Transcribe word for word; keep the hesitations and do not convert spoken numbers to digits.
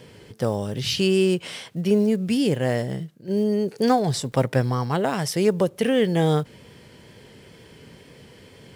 Și din iubire. Nu o supăr pe mama, lasă, e bătrână.